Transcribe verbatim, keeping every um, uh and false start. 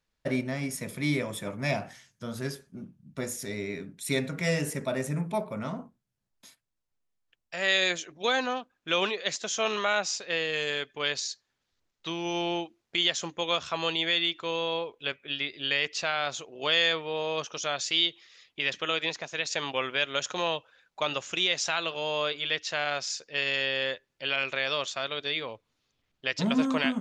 harina y se fríe o se hornea. Entonces, mm, pues eh, siento que se parecen un poco, ¿no? Eh, bueno, lo uni- estos son más, eh, pues tú pillas un poco de jamón ibérico, le, li- le echas huevos, cosas así, y después lo que tienes que hacer es envolverlo. Es como cuando fríes algo y le echas eh, el alrededor, ¿sabes lo que te digo? Le echa- lo haces con, a-